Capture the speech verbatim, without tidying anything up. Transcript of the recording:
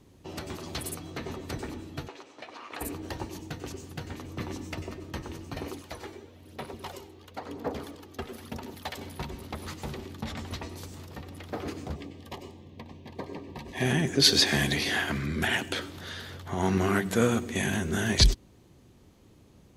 Hey, this is handy. A map. All marked up. Yeah, nice.